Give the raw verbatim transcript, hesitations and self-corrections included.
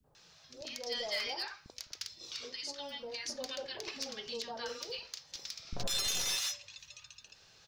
ये जल जाएगा, तो इसको मैं गैस को बंद करके इसमें नीचे उतार दूंगी।